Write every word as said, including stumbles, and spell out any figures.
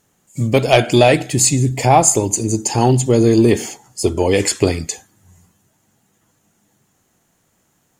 "But I'd like to see the castles in the towns where they live," the boy explained.